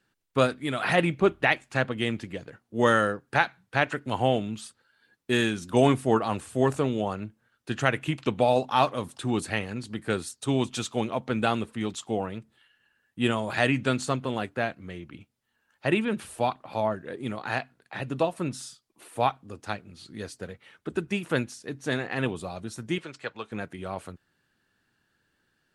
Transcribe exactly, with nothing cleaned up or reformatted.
But, you know, had he put that type of game together where Pat, Patrick Mahomes is going for it on fourth and one to try to keep the ball out of Tua's hands because Tua's just going up and down the field scoring. You know, had he done something like that, maybe. Had he even fought hard, you know, had, had the Dolphins fought the Titans yesterday. But the defense, it's and it was obvious. The defense kept looking at the offense.